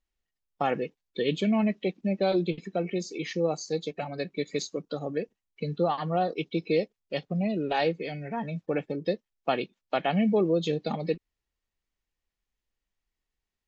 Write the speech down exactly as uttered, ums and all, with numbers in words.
পারবে। তো এর জন্য অনেক টেকনিক্যাল ডিফিকাল্টিস ইস্যু আছে যেটা আমাদেরকে ফেস করতে হবে, কিন্তু আমরা এটিকে এখনই লাইভ এন্ড রানিং করে ফেলতে পারি। বাট আমি বলবো যেহেতু আমাদের